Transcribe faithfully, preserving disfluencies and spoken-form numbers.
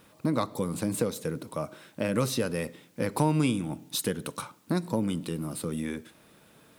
ね、学校の先生をしてるとか、えー、ロシアで、えー、公務員をしてるとか、ね、公務員っていうのはそういう